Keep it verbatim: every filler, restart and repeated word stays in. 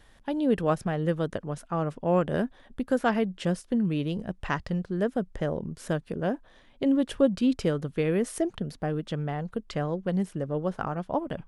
I knew it was my liver that was out of order because I had just been reading a patent liver pill circular in which were detailed the various symptoms by which a man could tell when his liver was out of order.